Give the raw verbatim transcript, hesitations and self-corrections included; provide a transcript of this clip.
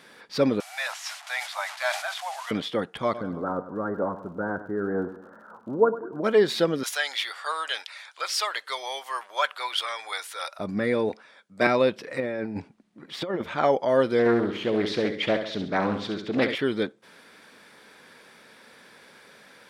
some of the myths and things like that. And that's what we're going to start talking about right off the bat here is what what is some of the things you heard, and let's sort of go over what goes on with a, a mail ballot and sort of how are there, shall we say, checks and balances to make sure that